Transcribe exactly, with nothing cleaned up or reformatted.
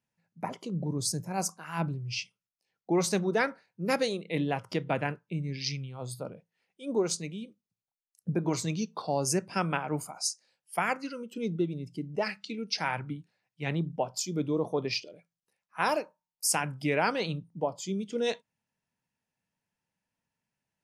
بلکه گرسنه‌تر از قبل میشیم. گرسنه بودن نه به این علت که بدن انرژی نیاز داره. این گرسنگی به گرسنگی کاذب هم معروف است. فردی رو میتونید ببینید که ده کیلو چربی یعنی باتری به دور خودش داره. هر صد گرم این باتری میتونه